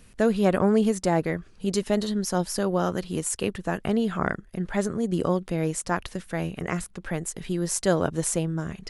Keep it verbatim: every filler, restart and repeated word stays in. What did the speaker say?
Though he had only his dagger, he defended himself so well that he escaped without any harm, and presently the old fairy stopped the fray and asked the prince if he was still of the same mind.